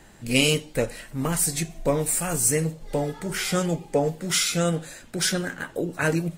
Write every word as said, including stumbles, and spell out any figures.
Guenta, massa de pão, fazendo pão, puxando o pão, puxando, puxando ali o